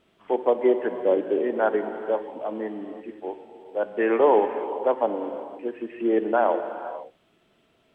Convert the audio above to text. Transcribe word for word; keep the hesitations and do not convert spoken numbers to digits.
propagated by the N R M staff, I mean people, that the law governing K C C A now